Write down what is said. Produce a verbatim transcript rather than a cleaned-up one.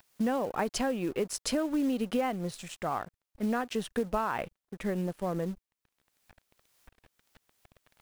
No, I tell you, it's till we meet again, Mister Starr, and not just goodbye, returned the foreman.